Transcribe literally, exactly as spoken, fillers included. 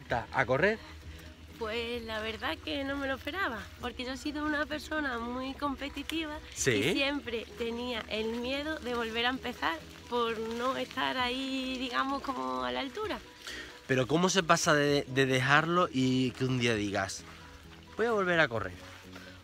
a correr? Pues la verdad que no me lo esperaba, porque yo he sido una persona muy competitiva. ¿Sí? Y siempre tenía el miedo de volver a empezar por no estar ahí, digamos, como a la altura. Pero ¿cómo se pasa de, de dejarlo y que un día digas, voy a volver a correr?